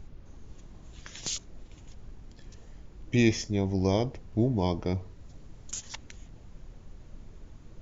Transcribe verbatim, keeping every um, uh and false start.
песня влад бумага